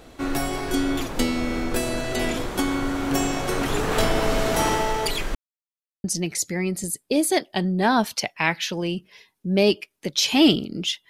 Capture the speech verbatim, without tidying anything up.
And experiences isn't enough to actually make the change.